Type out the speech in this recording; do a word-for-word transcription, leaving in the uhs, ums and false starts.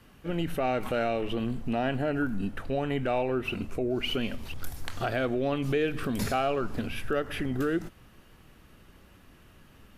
seventy-five thousand nine hundred twenty dollars and four cents. I have one bid from Kyler Construction Group.